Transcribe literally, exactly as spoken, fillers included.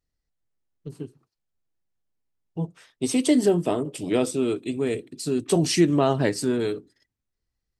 哦，你去健身房主要是因为是重训吗？还是